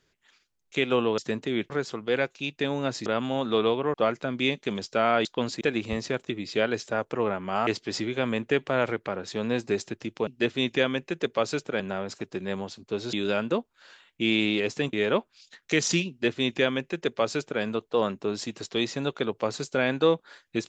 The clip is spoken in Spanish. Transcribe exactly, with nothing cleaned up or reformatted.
que lo lograste resolver aquí. Tengo un asistente, lo logro total también que me está con inteligencia artificial, está programada específicamente para reparaciones de este tipo. Definitivamente te pasa extra naves que tenemos, entonces ayudando. Y este ingeniero que sí, definitivamente te pases trayendo todo. Entonces, si te estoy diciendo que lo pases trayendo, es